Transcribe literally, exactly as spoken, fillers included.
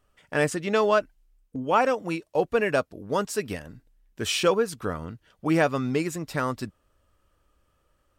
And I said, you know what? Why don't we open it up once again? The show has grown. We have amazing, talented